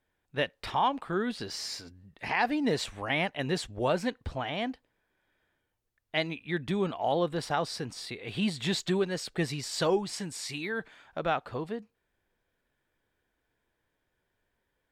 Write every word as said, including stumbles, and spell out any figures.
that Tom Cruise is having this rant and this wasn't planned? And you're doing all of this, how sincere? He's just doing this because he's so sincere about COVID?